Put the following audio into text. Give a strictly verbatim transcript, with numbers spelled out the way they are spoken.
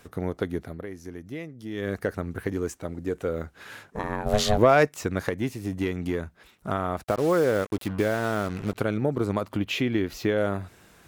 Только мы в итоге там рейзили деньги, как нам приходилось там где-то выживать, находить эти деньги. А второе, у тебя натуральным образом отключили все